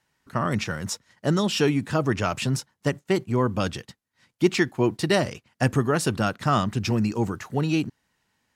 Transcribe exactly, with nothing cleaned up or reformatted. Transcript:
car insurance, and they'll show you coverage options that fit your budget. Get your quote today at Progressive dot com to join the over twenty-eight